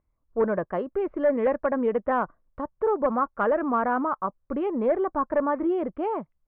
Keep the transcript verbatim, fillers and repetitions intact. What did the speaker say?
உன்னோட கைபேசில நிழற்படம் எடுத்தா தத்ரூபமா கலர் மாறாம அப்படியே நேர்ல பாக்குற மாதிரியே இருக்கே.